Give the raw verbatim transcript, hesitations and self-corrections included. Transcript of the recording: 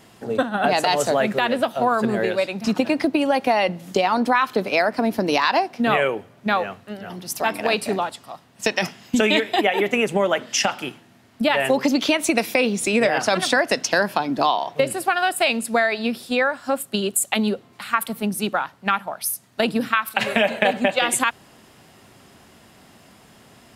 That's yeah, that's likely that is a horror movie waiting to Do you think it could be like a downdraft of air coming from the attic? No. No. No. no. Mm-hmm. no. I'm just throwing That's it way too there. logical. So you're, yeah, you're thinking it's more like Chucky. Yes. Then... Well, because we can't see the face either, yeah. so I'm sure it's a terrifying doll. This is one of those things where you hear hoofbeats and you have to think zebra, not horse. Like you have to, like you just have